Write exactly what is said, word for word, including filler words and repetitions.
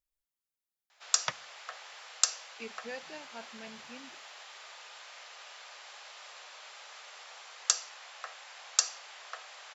Die Vierte hat mein Kind